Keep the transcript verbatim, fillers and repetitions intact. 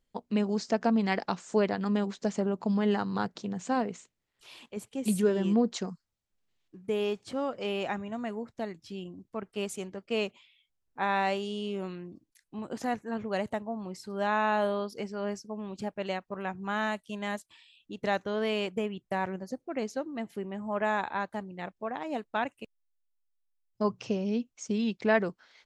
me gusta caminar afuera, no me gusta hacerlo como en la máquina, ¿sabes? Es que Y llueve sí, mucho. de hecho, eh, a mí no me gusta el gym porque siento que hay, mm, mu- o sea, los lugares están como muy sudados, eso es como mucha pelea por las máquinas y trato de, de evitarlo. Entonces, por eso me fui mejor a, a caminar por ahí al parque. Ok, sí, claro.